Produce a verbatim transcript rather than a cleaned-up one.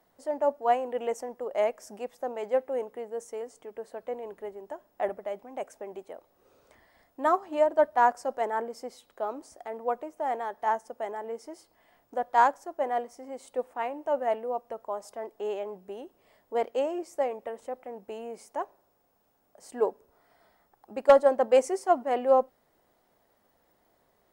of Y in relation to X gives the measure to increase the sales due to certain increase in the advertisement expenditure. Now, here the task of analysis comes, and what is the task of analysis? The task of analysis is to find the value of the constant A and B, where A is the intercept and B is the slope, because on the basis of value of